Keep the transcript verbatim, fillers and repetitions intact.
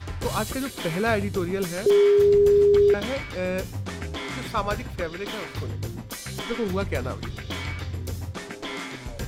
तो आज का जो पहला एडिटोरियल है है जो सामाजिक फैब्रिक है उसको लेकर। देखो हुआ क्या ना,